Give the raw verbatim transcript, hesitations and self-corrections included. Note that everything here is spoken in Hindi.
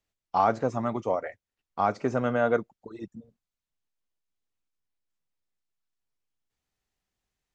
आज का समय कुछ और है। आज के समय में अगर कोई इतनी